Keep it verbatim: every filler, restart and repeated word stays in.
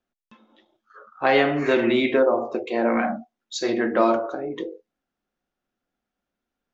"I am the leader of the caravan," said a dark-eyed